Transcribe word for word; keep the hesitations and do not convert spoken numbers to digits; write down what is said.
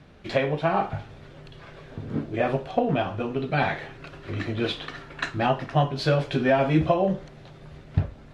tabletop. We have a pole mount built to the back. You can just mount the pump itself to the I V pole,